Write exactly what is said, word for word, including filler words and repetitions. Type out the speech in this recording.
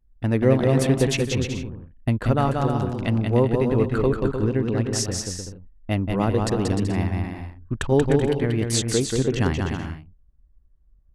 And the girl and the girl answered the chief, and cut off the lock, and wove it into a coat that glittered like silk, and brought it to the young man, who told her to carry it straight to the giant.